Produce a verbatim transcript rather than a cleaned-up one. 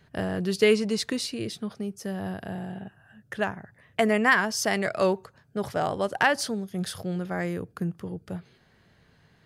Uh, dus deze discussie is nog niet uh, uh, klaar. En daarnaast zijn er ook nog wel wat uitzonderingsgronden waar je op kunt beroepen.